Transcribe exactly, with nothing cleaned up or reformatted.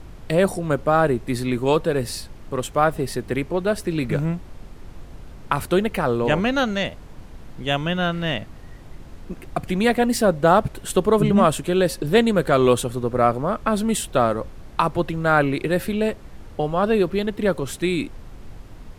έχουμε πάρει τις λιγότερες προσπάθειες σε τρίποντα στη Λίγκα. Mm-hmm. Αυτό είναι καλό. Για μένα ναι. Για μένα ναι. Απ' τη μία κάνεις adapt στο πρόβλημά mm-hmm. σου και λες δεν είμαι καλός σε αυτό το πράγμα, ας μη σουτάρω. Από την άλλη, ρε φίλε, ομάδα η οποία είναι τριακοστή